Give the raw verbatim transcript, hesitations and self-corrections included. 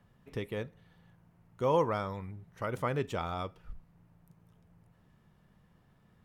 ticket, go around, try to find a job,